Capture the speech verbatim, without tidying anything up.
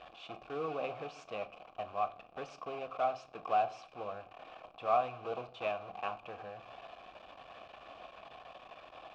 She threw away her stick and walked briskly across the glass floor, drawing little Jem after her.